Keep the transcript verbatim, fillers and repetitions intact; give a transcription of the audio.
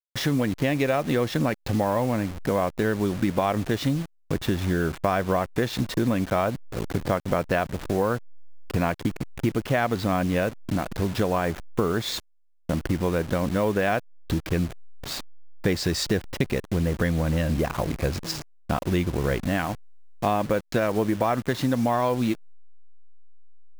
ocean, when you can get out in the ocean, like tomorrow when I go out there, we'll be bottom fishing, which is your five rockfish and two lingcod. So we've talked about that before. Cannot keep, keep a cabezon yet, not until July first. Some people that don't know that, you can face a stiff ticket when they bring one in, yeah, because it's not legal right now. Uh, but uh, we'll be bottom fishing tomorrow. We,